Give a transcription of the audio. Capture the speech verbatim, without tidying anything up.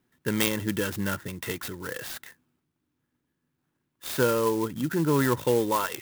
the man who does nothing takes a risk. So you can go your whole life